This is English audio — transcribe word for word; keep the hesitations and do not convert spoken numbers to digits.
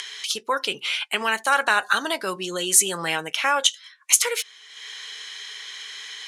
keep working. And when I thought about, I'm going to go be lazy and lay on the couch, I started